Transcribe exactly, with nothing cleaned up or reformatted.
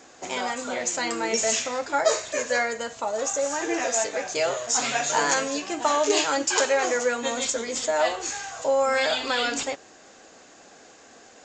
And I'm here to sign my Benchwarmer card. These are the Father's Day ones. They're super cute. Um, you can follow me on Twitter under Real Melissa Riso or my website.